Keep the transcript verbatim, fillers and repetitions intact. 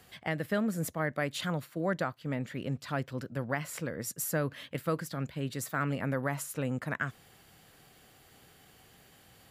And the film was inspired by a Channel four documentary entitled The Wrestlers. So it focused on Paige's family and the wrestling kind of